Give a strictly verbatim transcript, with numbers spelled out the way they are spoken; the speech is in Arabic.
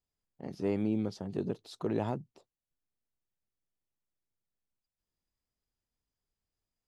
يعني زي مين مثلا؟ تقدر تذكر لي حد؟